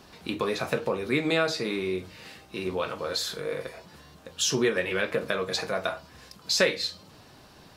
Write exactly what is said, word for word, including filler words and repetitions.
Y podéis hacer polirritmias y, y bueno, pues eh, subir de nivel, que es de lo que se trata. seis.